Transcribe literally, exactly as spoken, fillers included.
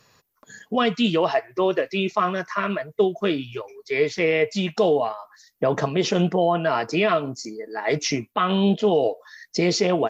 外地有很多的地方呢，他们都会有这些机构啊，有 commission bond 啊，这样子来去帮助这些文